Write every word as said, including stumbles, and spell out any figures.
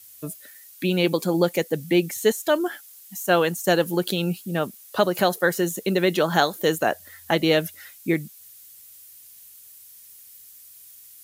being able to look at the big system. So instead of looking, you know, public health versus individual health is that idea of your